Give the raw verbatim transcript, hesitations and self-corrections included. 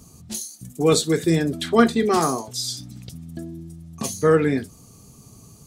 was within twenty miles of Berlin.